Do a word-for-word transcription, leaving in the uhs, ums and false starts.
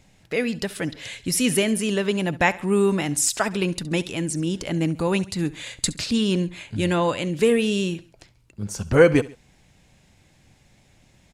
Very different. You see Zenzi living in a back room and struggling to make ends meet, and then going to, to clean, you know, in very... in suburbia.